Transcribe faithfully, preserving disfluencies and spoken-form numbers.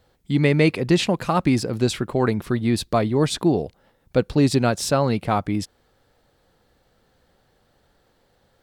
You may make additional copies of this recording for use by your school, but please do not sell any copies.